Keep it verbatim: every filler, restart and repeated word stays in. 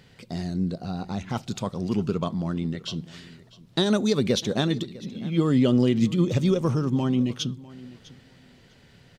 And uh, I have to talk a little bit about Marni Nixon. Anna, we have a guest here. Anna, you're a young lady. Did you, have you ever heard of Marni Nixon?